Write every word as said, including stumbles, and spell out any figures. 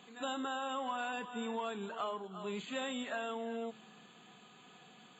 السماوات والأرض شيئا